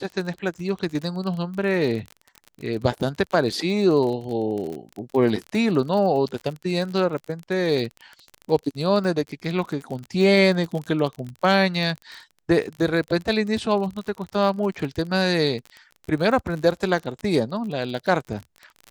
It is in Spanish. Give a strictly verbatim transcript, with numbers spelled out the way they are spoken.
tenés platillos que tienen unos nombres eh, bastante parecidos o, o por el estilo, ¿no? O te están pidiendo de repente opiniones de que, qué es lo que contiene, con qué lo acompaña. De, de repente al inicio a vos no te costaba mucho el tema de primero aprenderte la cartilla, ¿no? La, la carta.